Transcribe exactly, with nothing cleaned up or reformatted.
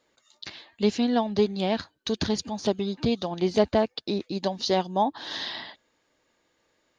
Les Finlandais nièrent toute responsabilité dans les attaques et identifièrent